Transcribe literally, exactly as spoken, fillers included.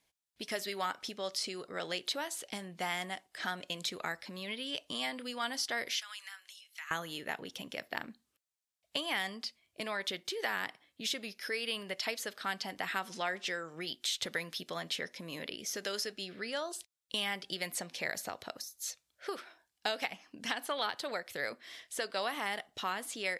because we want people to relate to us and then come into our community, and we want to start showing them the value that we can give them. And in order to do that, you should be creating the types of content that have larger reach to bring people into your community. So those would be reels and even some carousel posts. Whew. Okay, that's a lot to work through. So go ahead, pause here,